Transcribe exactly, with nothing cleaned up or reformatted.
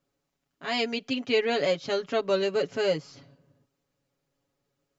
I am meeting Terrell at Central Boulevard first